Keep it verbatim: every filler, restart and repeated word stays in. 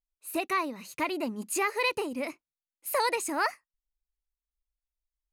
世界は光で満ち溢れている。そうでしょ？